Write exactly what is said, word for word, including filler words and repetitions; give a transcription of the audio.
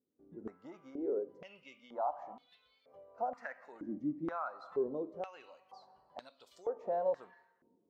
With a GigE or a ten GigE option, contact closure G P Is for remote tally lights, and up to four channels of